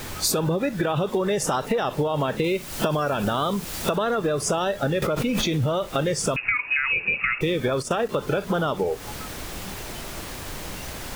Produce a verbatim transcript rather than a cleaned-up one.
સંભવિત ગ્રાહકોને સાથે આપવા માટે તમારા નામ, તમારા વ્યવસાય અને પ્રતીક ચિહ્ન અને તે વ્યવસાય પત્રક બનાવો.